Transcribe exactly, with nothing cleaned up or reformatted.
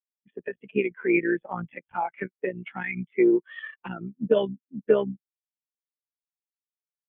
sophisticated creators on TikTok have been trying to um, build build